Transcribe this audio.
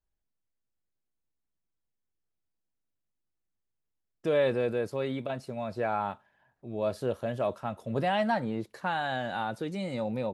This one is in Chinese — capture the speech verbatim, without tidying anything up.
对对对，所以一般情况下我是很少看恐怖电影。哎，那你看啊，最近有没有